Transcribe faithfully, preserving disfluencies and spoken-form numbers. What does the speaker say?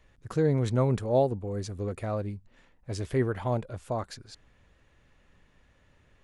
The clearing was known to all the boys of the locality as a favorite haunt of foxes.